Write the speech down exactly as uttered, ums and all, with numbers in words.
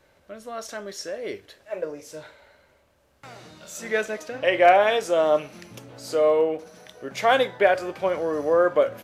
When's the last time we saved? And Elisa. See you guys next time. Hey guys, um, so we're trying to get back to the point where we were, but